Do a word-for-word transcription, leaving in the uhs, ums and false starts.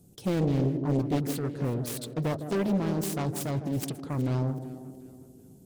Canyon on the Big Sur coast, about thirty miles south-southeast of Carmel.